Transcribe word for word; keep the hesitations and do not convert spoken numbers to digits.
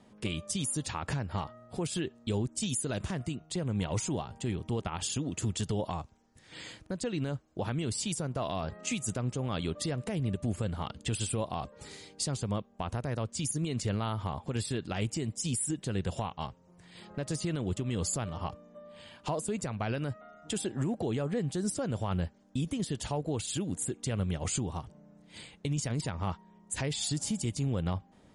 给祭司查看哈，或是由祭司来判定，这样的描述啊就有多达十五处之多啊。那这里呢，我还没有细算到啊句子当中啊有这样概念的部分哈，就是说啊，像什么把他带到祭司面前啦哈，或者是来见祭司这类的话啊，那这些呢我就没有算了哈。好，所以讲白了呢，就是如果要认真算的话呢，一定是超过十五次这样的描述哈。诶，你想一想哈，才十七节经文哦，